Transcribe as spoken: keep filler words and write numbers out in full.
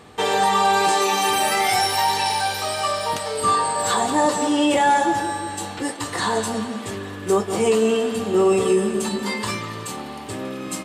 하나비라 윽한 노탱노유